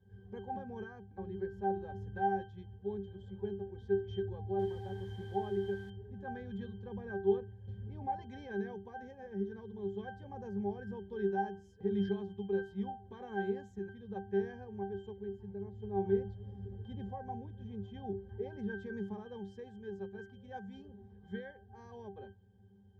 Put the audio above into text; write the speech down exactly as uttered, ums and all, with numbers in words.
para comemorar o aniversário da cidade, ponte dos cinquenta por cento que chegou agora, uma data simbólica, e também o Dia do Trabalhador. E uma alegria, né? O padre Reginaldo Manzotti é uma das maiores autoridades religiosas do Brasil, paranaense, filho da terra, uma pessoa conhecida nacionalmente, que de forma muito gentil, ele já tinha me falado há uns seis meses atrás que queria vir ver a obra.